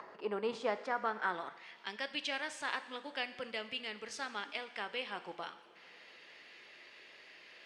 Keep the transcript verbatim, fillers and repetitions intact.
Indonesia Cabang Alor angkat bicara saat melakukan pendampingan bersama L K B H Kupang.